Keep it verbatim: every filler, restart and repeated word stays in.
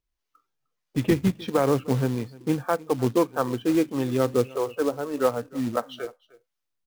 دیگه هیچی براش مهم نیست، این حتی بزرگ هم بشه یک میلیارد داشته باشه به همین راحتی می‌بخشه.